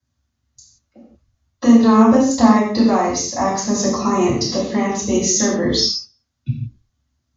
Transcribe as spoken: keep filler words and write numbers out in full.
The Nabaztag device acts as a client to the France-based servers.